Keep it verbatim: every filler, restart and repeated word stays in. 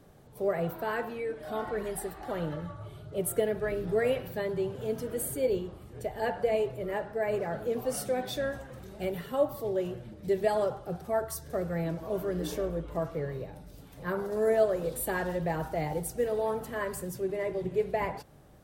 for a five-year comprehensive plan. It's going to bring grant funding into the city to update and upgrade our infrastructure and hopefully develop a parks program over in the Sherwood Park area. I'm really excited about that. It's been a long time since we've been able to give back